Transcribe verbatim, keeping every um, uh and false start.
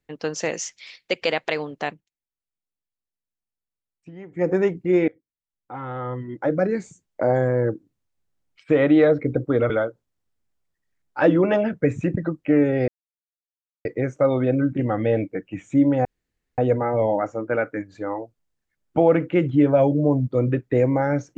Entonces, te quería preguntar. Sí, fíjate de que am, hay varias eh, series que te pudiera hablar. Hay una en específico que he estado viendo últimamente que sí me ha llamado bastante la atención porque lleva un montón de temas